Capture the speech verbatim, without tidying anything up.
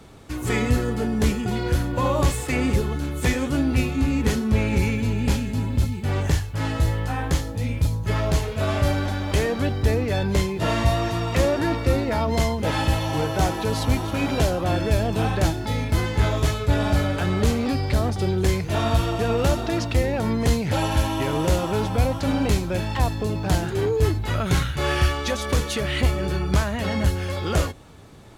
Feel the need, oh feel, feel the need in me. I need your love. Every day I need it, every day I want it. Without your sweet, sweet love, I'd rather die. I need it constantly. Your love takes care of me. Your love is better to me than apple pie. Ooh, uh, just put your hand in mine. Love.